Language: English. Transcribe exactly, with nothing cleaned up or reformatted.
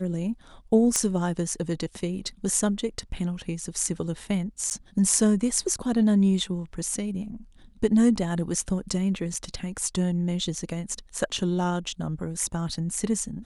all survivors of a defeat were subject to penalties of civil offence, and so this was quite an unusual proceeding. But no doubt it was thought dangerous to take stern measures against such a large number of Spartan citizens.